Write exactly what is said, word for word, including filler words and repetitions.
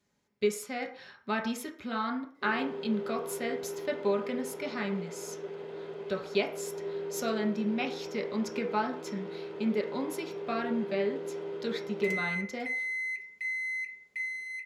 Bisher war dieser Plan ein in Gott selbst verborgenes Geheimnis. Doch jetzt sollen die Mächte und Gewalten in der unsichtbaren Welt durch die Gemeinde